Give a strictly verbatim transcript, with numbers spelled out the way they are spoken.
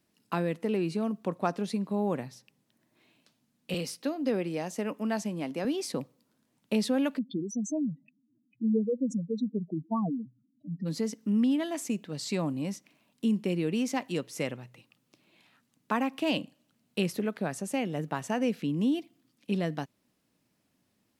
a ver televisión por cuatro o cinco horas. Esto debería ser una señal de aviso. Eso es lo que quieres hacer. Y luego te sientes súper culpable. Entonces, mira las situaciones, interioriza y obsérvate. ¿Para qué? Esto es lo que vas a hacer. Las vas a definir y las vas